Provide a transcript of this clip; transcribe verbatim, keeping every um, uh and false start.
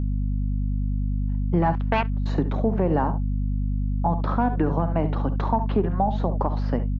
La femme se trouvait là, en train de remettre tranquillement son corset.